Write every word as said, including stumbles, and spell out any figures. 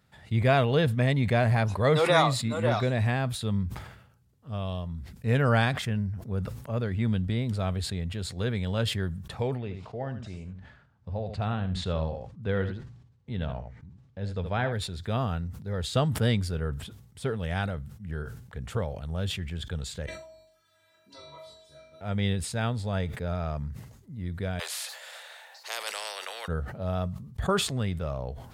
you got to live, man. You got to have groceries. No doubt, no You're going to have some um, interaction with other human beings, obviously, and just living, unless you're totally quarantined the whole time. So there's, you know, as the virus is gone, there are some things that are certainly out of your control, unless you're just going to stay. I mean, it sounds like um, you guys have it all in order. Uh, personally, though,